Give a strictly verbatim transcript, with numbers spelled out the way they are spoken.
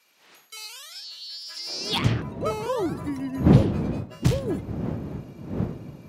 Yeah! Woohoo!